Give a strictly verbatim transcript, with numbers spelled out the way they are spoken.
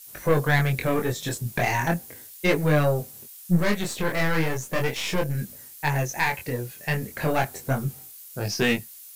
programming code is just bad, it will register areas that it shouldn't as active and collect them. I see.